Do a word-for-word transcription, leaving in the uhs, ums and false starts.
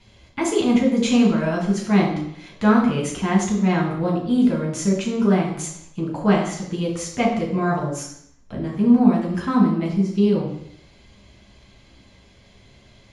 As he entered the chamber of his friend, Dantes cast around one eager and searching glance in quest of the expected marvels, but nothing more than common met his view.